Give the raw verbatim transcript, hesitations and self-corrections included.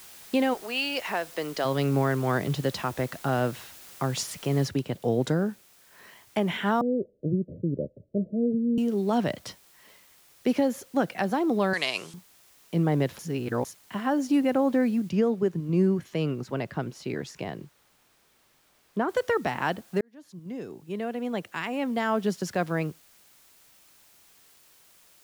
You know, we have been delving more and more into the topic of our skin as we get older and how we treat it and how we love it. Because look, as I'm learning in my mid-years, as you get older, you deal with new things when it comes to your skin. Not that they're bad, they're just new. You know what I mean? Like I am now just discovering